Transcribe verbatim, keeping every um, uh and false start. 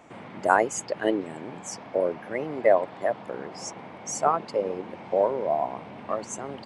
Diced onions or green bell peppers, sauteed or raw, are sometimes